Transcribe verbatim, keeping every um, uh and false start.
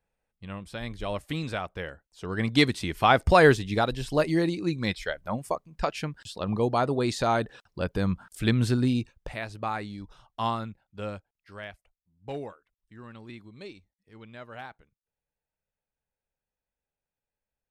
You know what I'm saying? Because y'all are fiends out there. So we're going to give it to you. Five players that you got to just let your Elite League mates draft. Don't fucking touch them. Just let them go by the wayside. Let them flimsily pass by you on the draft board. If you were in a league with me, it would never happen.